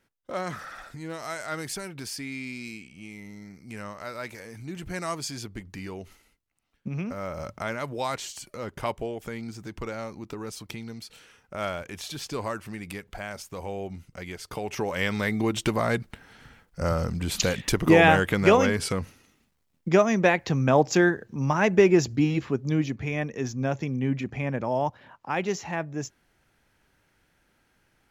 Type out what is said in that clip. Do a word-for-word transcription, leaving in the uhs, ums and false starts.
Uh, you know, I, I'm excited to see, you, you know, I, like New Japan obviously is a big deal. Mm-hmm. Uh, and I've watched a couple things that they put out with the Wrestle Kingdoms. Uh, it's just still hard for me to get past the whole, I guess, cultural and language divide. Um, just that typical yeah, American that going, way. So going back to Meltzer, my biggest beef with New Japan is nothing New Japan at all. I just have this